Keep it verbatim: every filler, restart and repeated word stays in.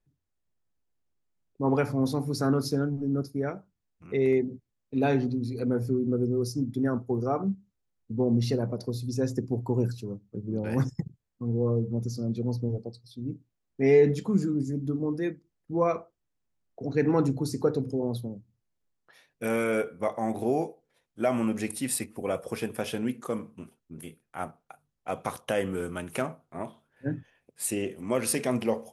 Bon, bref, on s'en fout, c'est un autre, c'est un- une autre I A. Hmm. Et là, je- elle m'avait fait- elle m'avait aussi donné un programme. Bon, Michel n'a pas trop suivi ça, c'était pour courir, tu vois. Elle voulait en, Ouais. en gros augmenter son endurance, mais elle n'a pas trop suivi. Mais du coup, je, je me demandais, toi, concrètement, du coup, c'est quoi ton programme en ce moment? Euh, bah, en gros, là, mon objectif, c'est que pour la prochaine Fashion Week, comme on est à, à part-time euh, mannequin, hein, Hein. c'est, moi, je sais qu'un de leurs